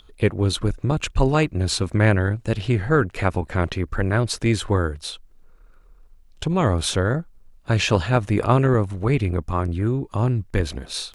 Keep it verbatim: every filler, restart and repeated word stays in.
It was with much politeness of manner that he heard Cavalcanti pronounce these words. "Tomorrow, sir, I shall have the honor of waiting upon you on business."